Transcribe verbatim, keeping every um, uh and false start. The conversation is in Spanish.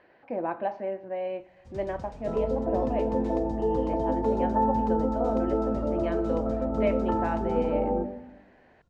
que va a clases de, de natación y eso, pero hombre, le están enseñando un poquito de todo, no le están enseñando técnicas de,